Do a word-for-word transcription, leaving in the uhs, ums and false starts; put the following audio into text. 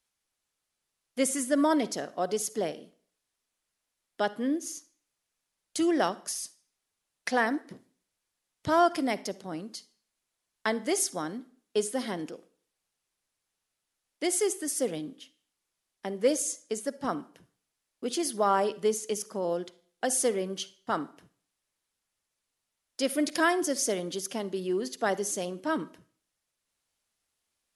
This is the monitor or display. Buttons, two locks, clamp, power connector point, and this one is the handle. This is the syringe, and this is the pump, which is why this is called a syringe pump. Different kinds of syringes can be used by the same pump.